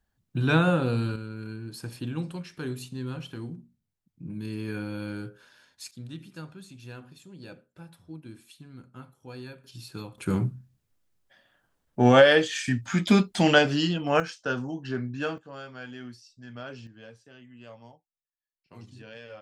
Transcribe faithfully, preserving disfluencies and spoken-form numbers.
Là, euh, ça fait longtemps que je suis pas allé au cinéma, je t'avoue. Mais euh, ce qui me dépite un peu, c'est que j'ai l'impression qu'il n'y a pas trop de films incroyables qui sortent, tu vois. Ouais, je suis plutôt de ton avis. Moi, je t'avoue que j'aime bien quand même aller au cinéma. J'y vais assez régulièrement. Genre, je Ok. dirais